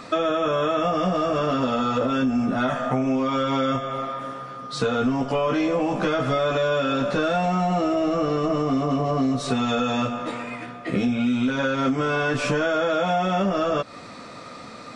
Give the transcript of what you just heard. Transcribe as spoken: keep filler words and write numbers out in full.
سنقرئك فلا تنسى إلا ما شاء